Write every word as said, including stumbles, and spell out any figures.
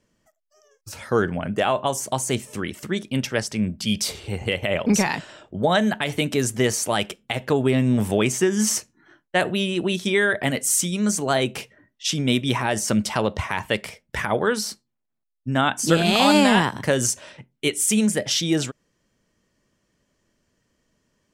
Heard one. I'll, I'll I'll say three. Three interesting details. Okay. One, I think, is this like echoing voices that we we hear, and it seems like she maybe has some telepathic powers. Not certain yeah. on that, because it seems that she is